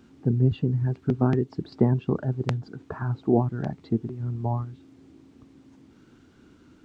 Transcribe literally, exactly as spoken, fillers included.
The mission has provided substantial evidence of past water activity on Mars.